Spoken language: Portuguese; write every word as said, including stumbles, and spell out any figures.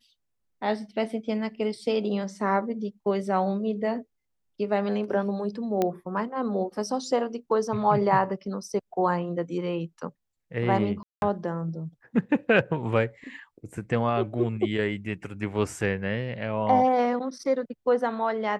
Aí a gente vai sentindo aquele cheirinho, sabe? De coisa úmida, que vai me lembrando muito mofo. Mas não é mofo, é só cheiro de coisa molhada que não secou ainda direito. Vai me Ei, incomodando. vai. Você tem uma agonia aí dentro de você, né? É uma... É um cheiro de coisa molhada